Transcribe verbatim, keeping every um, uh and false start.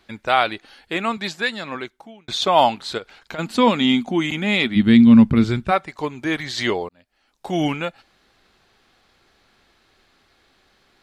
e non disdegnano le coon songs, canzoni in cui i neri vengono presentati con derisione. Coon